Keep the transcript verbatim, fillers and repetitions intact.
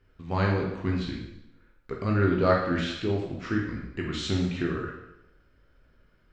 violent quinsy, but under the doctor's skillful treatment, it was soon cured.